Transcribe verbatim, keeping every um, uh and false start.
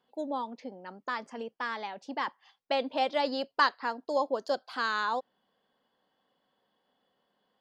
กูมองถึงน้ำตาลชลิตาแล้วที่แบบเป็นเพชรระยิบปักทั้งตัวหัวจดเท้า